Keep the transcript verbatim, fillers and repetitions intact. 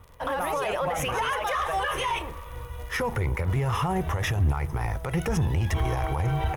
I'm really, honestly, no, just looking! Shopping can be a high-pressure nightmare, but it doesn't need to be that way.